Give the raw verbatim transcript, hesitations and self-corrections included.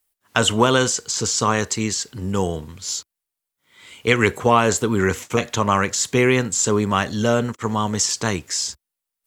as well as society's norms. It requires that we reflect on our experience so we might learn from our mistakes.